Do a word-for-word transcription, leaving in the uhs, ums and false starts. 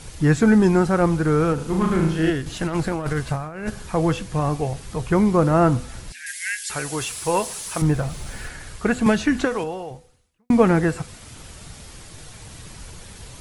예수를 믿는 사람들은 누구든지 신앙생활을 잘 하고 싶어 하고 또 경건한 삶을 살고 싶어 합니다. 그렇지만 실제로 경건하게 사...